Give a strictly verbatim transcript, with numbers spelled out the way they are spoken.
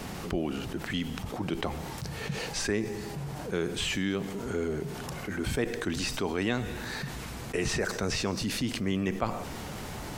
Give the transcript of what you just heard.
pose depuis beaucoup de temps. C'est euh, sur euh, le fait que l'historien est certes un scientifique, mais il n'est pas